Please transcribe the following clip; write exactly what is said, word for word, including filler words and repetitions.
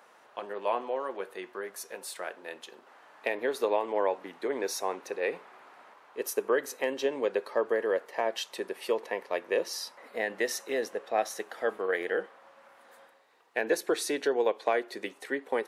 on your lawnmower with a Briggs and Stratton engine. And here's the lawnmower I'll be doing this on today. It's the Briggs engine with the carburetor attached to the fuel tank like this. And this is the plastic carburetor. And this procedure will apply to the three point